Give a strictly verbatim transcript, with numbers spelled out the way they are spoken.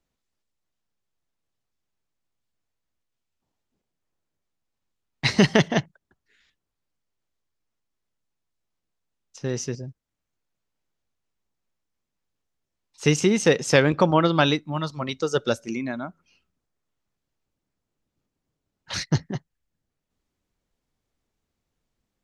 Sí, sí, sí. Sí, sí, se, se ven como unos, mali- unos monitos de plastilina, ¿no?